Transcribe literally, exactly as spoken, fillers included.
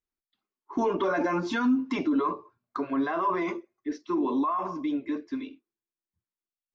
Junto a la canción título, como lado B, estuvo "Love's Been Good to Me".